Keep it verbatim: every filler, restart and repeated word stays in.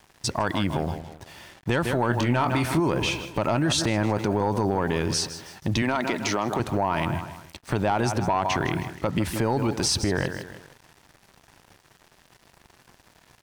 are evil. Therefore, do not be foolish, but understand what the will of the Lord is, and do not get drunk with wine, for that is debauchery, but be filled with the Spirit.